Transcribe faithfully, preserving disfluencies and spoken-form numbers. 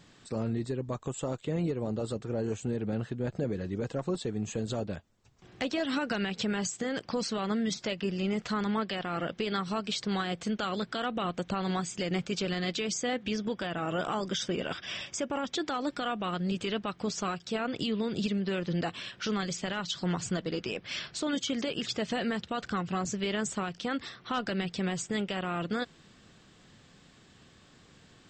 Slan lideri Bako Saakyan Yerevanda Azadlıq Radiosunun erməni xidmətinə belə deyib. Ətraflı Sevin Hüseynzadə. Əgər Haqa məhkəməsinin Kosovanın müstəqilliyini tanıma qərarı beynəlxalq ictimaiyyətin Dağlıq Qarabağda tanıması ilə nəticələnəcəksə, biz bu qərarı alqışlayırıq. Separatçı Dağlıq Qarabağın lideri Bako Saakyan iyulun iyirmi dördündə jurnalistlərə açıqlamasında belə deyib. Son üç ildə ilk dəfə mətbuat konfransı verən Saakyan Haqa məhkəməsinin qərarını